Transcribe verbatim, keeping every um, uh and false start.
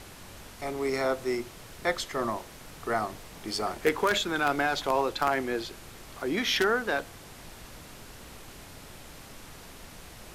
and we have the external ground design. A question that I'm asked all the time is, are you sure that